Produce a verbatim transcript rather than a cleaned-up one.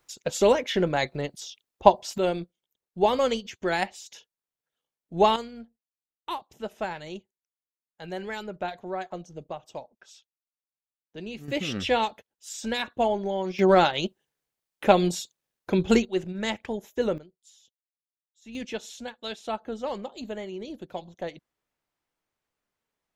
a selection of magnets, pops them, one on each breast, one up the fanny, and then round the back right under the buttocks. The new mm-hmm. Fishchuck snap-on lingerie comes complete with metal filaments, so you just snap those suckers on. Not even any need for complicated.